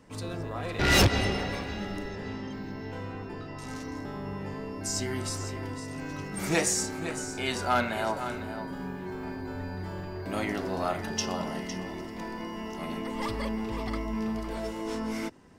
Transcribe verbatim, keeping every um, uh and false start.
interested in writing. Seriously, this this is unhealthy. I know you're a little out of control, right?